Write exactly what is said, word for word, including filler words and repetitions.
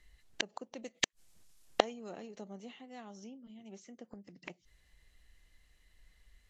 طب كنت بت أيوه، أيوه، طب ما دي حاجة عظيمة يعني، بس أنت كنت بتأك